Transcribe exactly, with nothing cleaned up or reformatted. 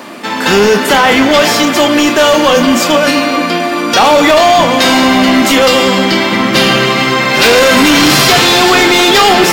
刻在我心中你的温存到永久。